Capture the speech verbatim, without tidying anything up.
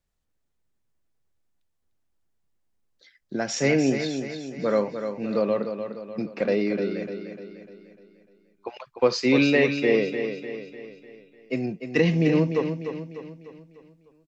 La Cenis, bro, bro, un dolor, dolor, dolor increíble. ¿Cómo es posible que en tres minutos